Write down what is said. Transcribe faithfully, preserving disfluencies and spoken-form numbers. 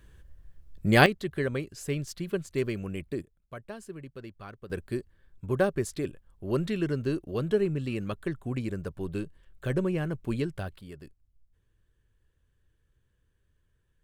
ஞாயிற்றுக்கிழமை Saint Stephen's டேவை முன்னிட்டு பட்டாசு வெடிப்பதைப் பார்ப்பதற்கு புடாபெஸ்டில் ஒன்றிலிருந்து ஒன்றரை மில்லியன் மக்கள் கூடியிருந்தபோது கடுமையான புயல் தாக்கியது.